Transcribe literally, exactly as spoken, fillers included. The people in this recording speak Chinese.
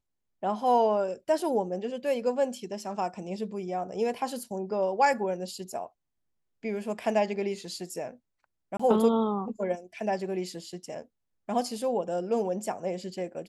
然后但是我们就是对一个问题的想法肯定是不一样的，因为他是从一个外国人的视角，比如说看待这个历史事件，然后我作为中国人看待这个历史事件，然后其实我的论文讲的也是这个，